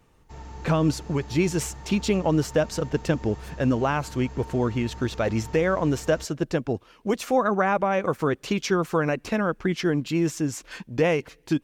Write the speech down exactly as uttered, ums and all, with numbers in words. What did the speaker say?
comes with Jesus teaching on the steps of the temple in the last week before he is crucified. He's there on the steps of the temple, which for a rabbi or for a teacher, for an itinerant preacher in Jesus' day, to,